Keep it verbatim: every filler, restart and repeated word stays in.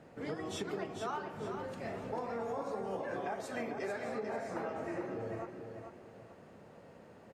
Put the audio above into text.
Really? Chicken, like garlic food. That's good. Well, there was a little. Actually, it actually has some.